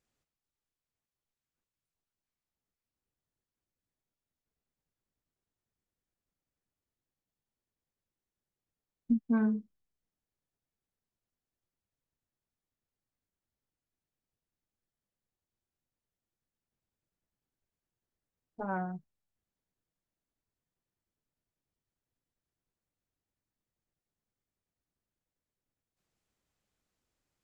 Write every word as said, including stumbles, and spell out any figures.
Ujú. Ah,